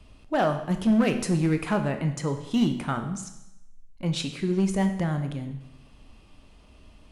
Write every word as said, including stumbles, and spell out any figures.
Well, I can wait till you recover until he comes. And she coolly sat down again.